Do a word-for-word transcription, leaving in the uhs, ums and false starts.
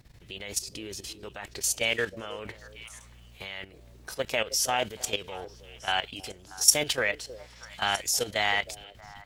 it'd be nice to do is if you go back to standard mode and click outside the table, uh, you can center it uh, so that